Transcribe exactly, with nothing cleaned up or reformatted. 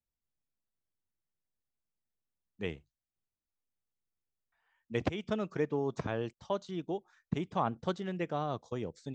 네. 네, 데이터는 그래도 잘 터지고 데이터 안 터지는 데가 거의 없으니까